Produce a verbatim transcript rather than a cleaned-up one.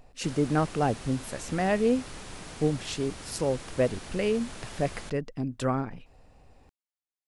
She did not like Princess Mary, whom she thought very plain, affected and dry.